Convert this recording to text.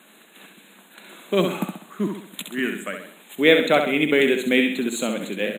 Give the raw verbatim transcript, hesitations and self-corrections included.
Oh, whew, really fighting. We haven't talked to anybody that's made it to the summit today.